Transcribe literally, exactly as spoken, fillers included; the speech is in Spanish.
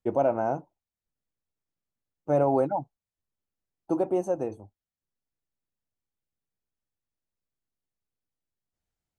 Yo para nada. Pero bueno, ¿tú qué piensas de eso?